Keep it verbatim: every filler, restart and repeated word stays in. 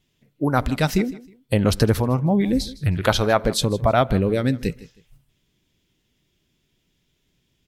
una aplicación en los teléfonos móviles, en el caso de Apple solo para Apple, obviamente,